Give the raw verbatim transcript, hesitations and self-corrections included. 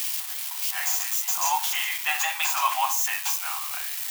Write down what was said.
I see, I see. Okay, that that makes a lot more sense now, right?